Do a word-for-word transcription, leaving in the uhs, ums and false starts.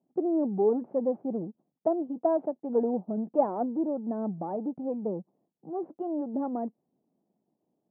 ಕಂಪನಿಯ ಬೋರ್ಡ್ ಸದಸ್ಯರು ತಮ್ಮ ಹಿತಾಸಕ್ತಿಗಳು ಹೊಂದಿಕೆ ಆಗ್ದಿರೋದನ್ನ ಬಾಯ್ಬಿಟ್ಟು ಹೇಳ್ದೆ ಮುಸ್ಕಿನ್ ಯುದ್ಧ ಮಾಡ್